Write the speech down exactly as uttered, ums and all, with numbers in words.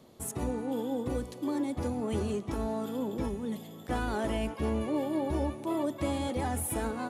Ascult Mântuitorul care cu puterea sa